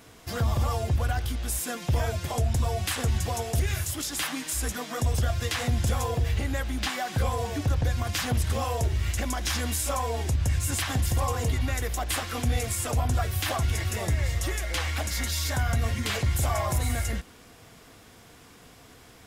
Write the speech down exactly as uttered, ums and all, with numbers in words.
Rimbo, but I keep it simple. Polo, Timbo, swish a sweet cigarillos, wrap the endo. And everywhere I go, you can bet my gym's glow and my gym soul. Suspenseful, ain't get mad if I tuck them in, so I'm like fuck it then. I just shine on you haters, ain't nothing.